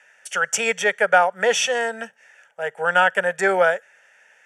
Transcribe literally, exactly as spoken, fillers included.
strategic about mission. Like, we're not going to do a